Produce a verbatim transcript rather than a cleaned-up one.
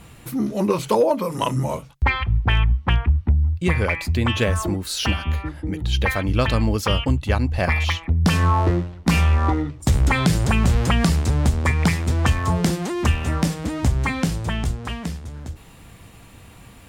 Und das dauert dann manchmal. Ihr hört den Jazz-Moves-Schnack mit Stefanie Lottermoser und Jan Persch.